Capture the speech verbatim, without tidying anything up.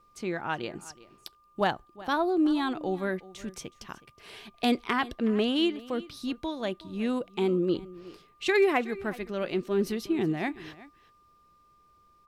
to your audience? Well, follow me on over to TikTok, an app made for people like you and me. Sure, you have your perfect little influencers here and there,